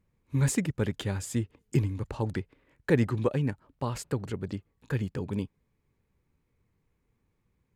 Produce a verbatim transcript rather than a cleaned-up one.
ꯉꯁꯤꯒꯤ ꯄꯔꯤꯈ꯭ꯌꯥ ꯑꯁꯤ ꯏꯅꯤꯡꯕ ꯐꯥꯎꯗꯦ꯫ ꯀꯔꯤꯒꯨꯝꯕ ꯑꯩꯅ ꯄꯥꯁ ꯇꯧꯗ꯭ꯔꯕꯗꯤ ꯀꯔꯤ ꯇꯧꯒꯅꯤ?